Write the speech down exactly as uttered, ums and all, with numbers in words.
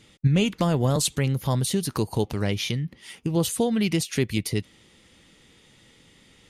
Made by Wellspring Pharmaceutical Corporation, it was formerly distributed